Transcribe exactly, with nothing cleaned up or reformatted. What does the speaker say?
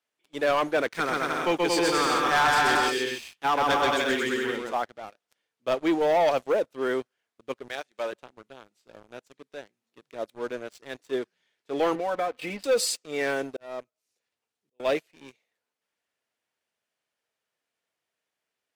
you know, I'm going to kind of focus in on a passage out of Matthew three and talk about it. But we will all have read through the book of Matthew by the time we're done, so that's a good thing. Get God's word in us, and to, to learn more about Jesus and uh, the life he